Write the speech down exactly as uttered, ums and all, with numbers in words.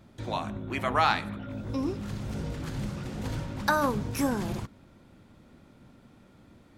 Squad, we've arrived. Mm-hmm. Oh, good.